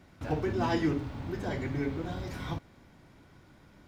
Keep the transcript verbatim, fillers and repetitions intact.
ผมเป็นรายหยุดไม่จ่ายเงินเดือนก็ได้ครับ